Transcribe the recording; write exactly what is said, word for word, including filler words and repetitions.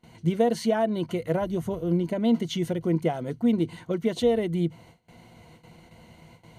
diversi anni che radiofonicamente ci frequentiamo e quindi ho il piacere di